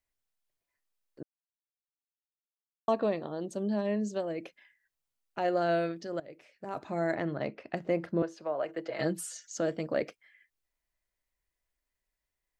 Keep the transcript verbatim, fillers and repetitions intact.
A lot going on sometimes, but, like, I loved, like, that part and, like, I think most of all, like, the dance. So I think, like